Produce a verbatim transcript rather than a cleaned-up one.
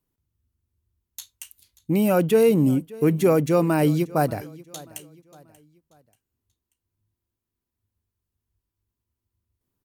Ní ọjọ́ èní, ojú ọjọ́ máa yí padà.